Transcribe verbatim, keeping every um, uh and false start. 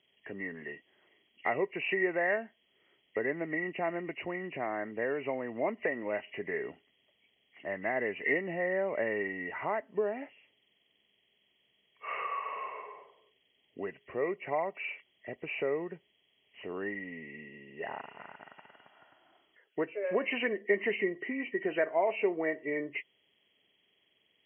community. I hope to see you there, but in the meantime, in between time, there is only one thing left to do, and that is inhale a hot breath with Pro Talks episode three. Yeah. Which, which is an interesting piece because that also went into